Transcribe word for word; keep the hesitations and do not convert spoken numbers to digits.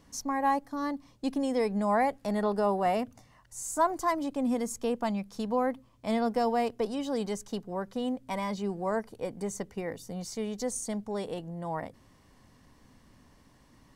smart icon, you can either ignore it and it'll go away. Sometimes you can hit escape on your keyboard and it'll go away, but usually you just keep working, and as you work, it disappears. And you, so you just simply ignore it.